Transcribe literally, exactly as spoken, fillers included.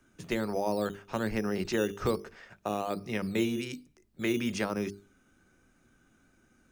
Darren Waller, Hunter Henry, Jared Cook, uh, you know, maybe maybe Jonnu